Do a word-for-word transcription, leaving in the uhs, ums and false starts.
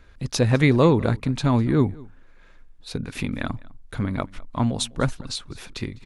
"It's a heavy load, I can tell you," said the female, coming up almost breathless with fatigue.